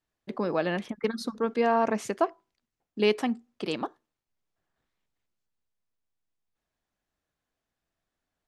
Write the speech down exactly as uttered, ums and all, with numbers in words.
Como igual en Argentina tienen su propia receta, le echan crema.